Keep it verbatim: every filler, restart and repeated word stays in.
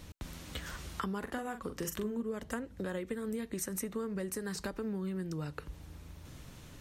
Hamarkadako testuinguru hartan garaipen handiak izan zituen beltzen askapen mugimenduak.